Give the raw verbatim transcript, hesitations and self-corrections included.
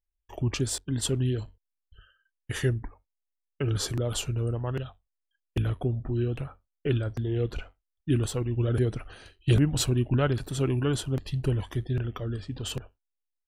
escuches el sonido. Ejemplo, en el celular suena de una manera, en la compu de otra, en la tele de otra y en los auriculares de otra. Y los mismos auriculares, estos auriculares son distintos a los que tienen el cablecito solo.